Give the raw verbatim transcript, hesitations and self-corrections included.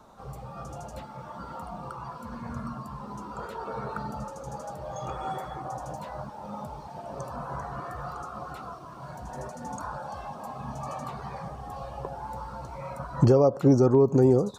जब आपकी ज़रूरत नहीं हो